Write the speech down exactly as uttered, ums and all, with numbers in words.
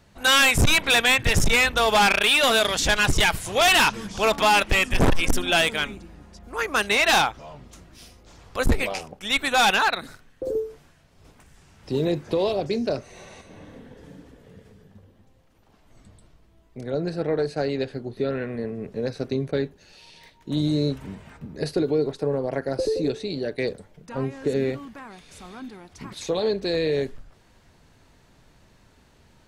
No, y simplemente siendo barridos de Roshan hacia afuera por parte de T C y Sulaikan. No hay manera. Parece que wow. Liquid va a ganar. Tiene toda la pinta. Grandes errores ahí de ejecución en, en, en esa teamfight. Y esto le puede costar una barraca sí o sí, ya que aunque solamente